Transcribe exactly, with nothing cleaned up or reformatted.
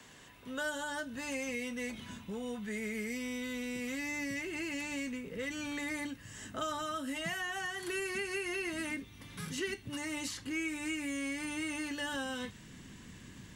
ما بينك وبيني الليل آه يا ليل جيت نشكي